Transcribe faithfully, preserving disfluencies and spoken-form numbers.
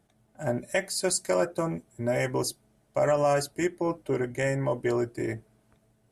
An exoskeleton enables paralyzed people to regain mobility.